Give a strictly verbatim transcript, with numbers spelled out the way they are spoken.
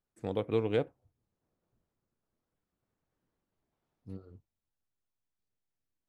في موضوع الحضور والغياب. مم.